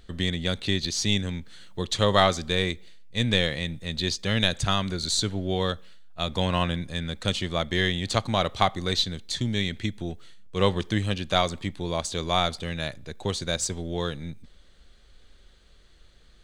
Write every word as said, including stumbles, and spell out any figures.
for being a young kid, just seeing him work twelve hours a day in there. And, and just during that time, there was a civil war uh, going on in, in the country of Liberia. And you're talking about a population of two million people, but over three hundred thousand people lost their lives during that the course of that civil war. And